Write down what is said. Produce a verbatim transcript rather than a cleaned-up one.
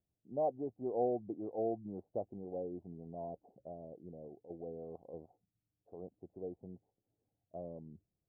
not just you're old, but you're old and you're stuck in your ways and you're not, uh, you know, aware of current situations. Um,